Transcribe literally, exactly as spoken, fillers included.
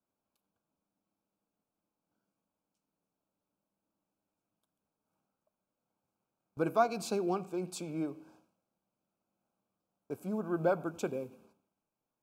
But if I could say one thing to you, if you would remember today